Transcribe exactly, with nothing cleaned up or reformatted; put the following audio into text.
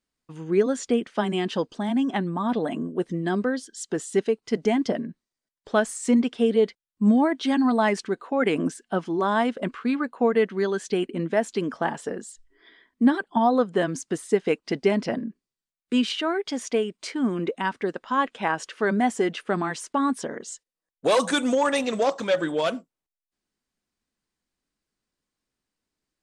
Real estate financial planning and modeling with numbers specific to Denton, plus syndicated, more generalized recordings of live and pre-recorded real estate investing classes, not all of them specific to Denton. Be sure to stay tuned after the podcast for a message from our sponsors. Well, good morning and welcome, everyone.